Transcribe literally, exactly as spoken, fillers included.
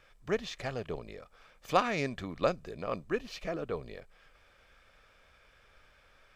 British Caledonia. Fly into London on British Caledonia.